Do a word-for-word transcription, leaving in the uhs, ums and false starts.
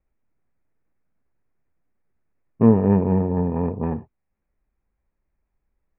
うんうんうんうんうんうん。